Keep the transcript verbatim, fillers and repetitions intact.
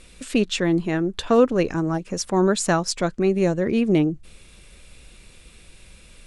A feature in him, totally unlike his former self, struck me the other evening.